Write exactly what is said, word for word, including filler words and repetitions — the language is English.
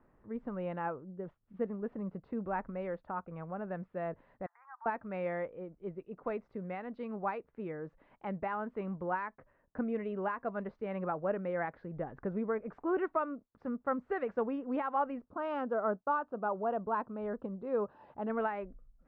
recently, and I was sitting listening to two black mayors talking, and one of them said that being a black mayor is, is equates to managing white fears and balancing black community lack of understanding about what a mayor actually does, because we were excluded from some from civics, so we we have all these plans or, or thoughts about what a black mayor can do, and then we're like,